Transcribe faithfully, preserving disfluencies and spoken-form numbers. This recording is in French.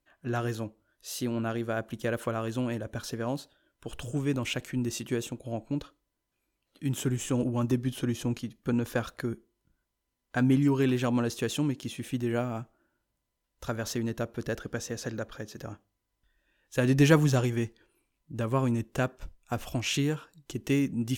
la raison. Si on arrive à appliquer à la fois la raison et la persévérance pour trouver dans chacune des situations qu'on rencontre une solution ou un début de solution qui peut ne faire que améliorer légèrement la situation, mais qui suffit déjà à traverser une étape peut-être et passer à celle d'après, et cetera. Ça allait déjà vous arriver d'avoir une étape à franchir qui était difficile